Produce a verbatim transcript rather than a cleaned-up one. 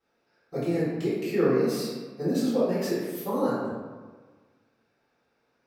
Again, get curious, and this is what makes it fun.